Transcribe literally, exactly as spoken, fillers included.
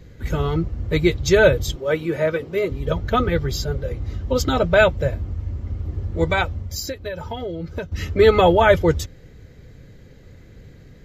come, they get judged. Well, you haven't been. You don't come every Sunday. Well, it's not about that. We're about sitting at home. Me and my wife were